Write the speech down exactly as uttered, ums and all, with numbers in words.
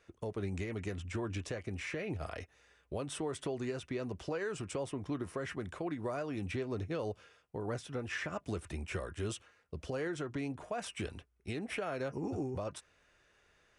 opening game against Georgia Tech in Shanghai. One source told E S P N the players, which also included freshmen Cody Riley and Jalen Hill, were arrested on shoplifting charges. The players are being questioned in China Ooh. about